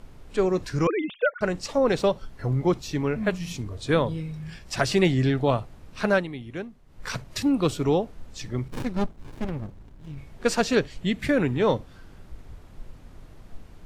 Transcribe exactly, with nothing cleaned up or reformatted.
적으로 들어가는 차원에서 병고침을 해주신 거죠. 예. 자신의 일과 하나님의 일은 같은 것으로 지금 취급하는 겁니다. 예. 그러니까 사실 이 표현은요,